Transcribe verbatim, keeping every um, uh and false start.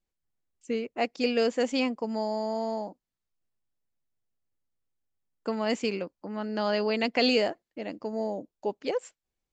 Sí, aquí los hacían como, ¿cómo decirlo? Como no de buena calidad, eran como copias.